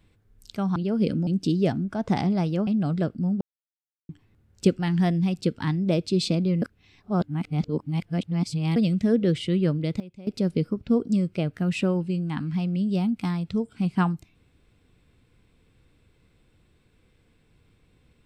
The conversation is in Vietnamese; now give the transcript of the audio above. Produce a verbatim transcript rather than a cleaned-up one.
Câu hỏi dấu hiệu muốn chỉ dẫn có thể là dấu hiệu nỗ lực muốn chụp màn hình hay chụp ảnh để chia sẻ điều này. Có những thứ được sử dụng để thay thế cho việc hút thuốc như kẹo cao su, viên ngậm hay miếng dán cai thuốc hay không.